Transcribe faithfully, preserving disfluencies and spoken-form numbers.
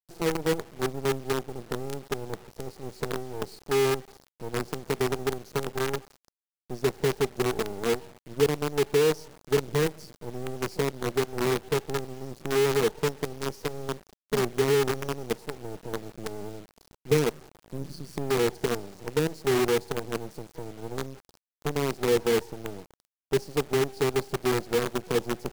some of it, maybe they work in a bank or in a professional setting or a store, and they think that they're going to get in trouble. This is a perfect gateway, right? You get them in with this, get them hooked, and then all of a sudden they're getting a little purple underneath here, they're pink on this side, they're yellow around, and the footmark on the other end. But you just see where it's going. Eventually they'll start having some fun, and then who knows where it goes from there. This is a great service to do as well because it's a